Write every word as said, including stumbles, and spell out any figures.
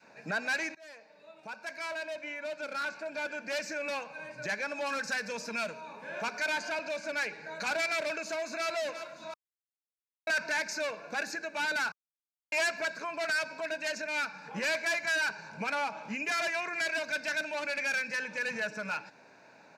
నన్ను అడిగితే పథకాలు అనేది ఈరోజు రాష్ట్రం కాదు దేశంలో జగన్మోహన్ రెడ్డి సాయి చూస్తున్నారు, పక్క రాష్ట్రాలు చూస్తున్నాయి. కరోనా రెండు సంవత్సరాలు ట్యాక్స్ పరిస్థితి బాగా ఏ పథకం కూడా ఆపకుండా చేసిన ఏకైక మన ఇండియాలో ఎవరున్నారు ఒక జగన్మోహన్ రెడ్డి గారు అని తెలియజేస్తున్నా.